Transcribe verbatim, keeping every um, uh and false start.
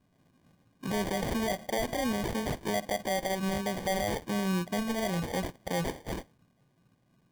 Desde hacía cuatro meses la catedral no les daba ni un de los dos postes.